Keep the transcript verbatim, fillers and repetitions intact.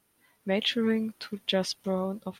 Majoring to just brown of